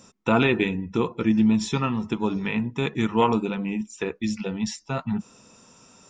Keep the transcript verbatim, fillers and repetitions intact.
Tale evento ridimensiona notevolmente il ruolo della milizia islamista nel paese.